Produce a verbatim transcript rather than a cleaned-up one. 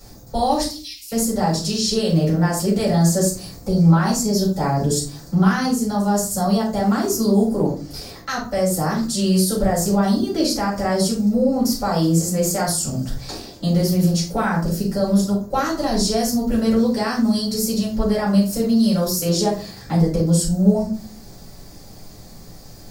Poste de diversidade de gênero nas lideranças tem mais resultados, mais inovação e até mais lucro. Apesar disso, o Brasil ainda está atrás de muitos países nesse assunto. Em dois mil e vinte e quatro, ficamos no quadragésimo primeiro lugar no índice de empoderamento feminino, ou seja, ainda temos muito